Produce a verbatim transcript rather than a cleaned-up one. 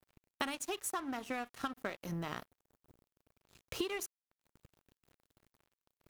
And I take some measure of comfort in that. Peter's